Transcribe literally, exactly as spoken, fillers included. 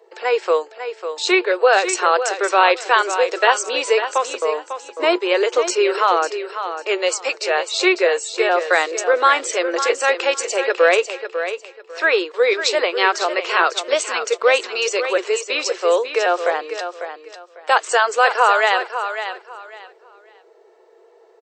Playful, playful. Sugar works Sugar hard works to provide fans provide with the best music, the best possible. music possible. Maybe a little, Maybe too, a little hard. too hard. In this picture, Sugar's girlfriend reminds him that it's okay to take a break. three. Room chilling out on the couch, listening to great music with his beautiful girlfriend. That sounds like R M.